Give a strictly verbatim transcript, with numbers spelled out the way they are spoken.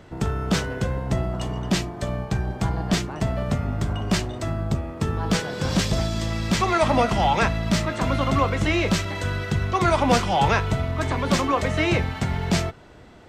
ก็มันมาขโมยของอ่ะก็จับมันส่งตำรวจไปสิก็มันมาขโมยของอ่ะก็จับมันส่งตำรวจไปสิ